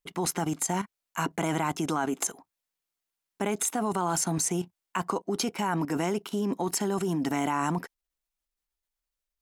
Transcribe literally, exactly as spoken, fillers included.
postaviť sa a prevrátiť lavicu. Predstavovala som si, ako utekám k veľkým oceľovým dverám,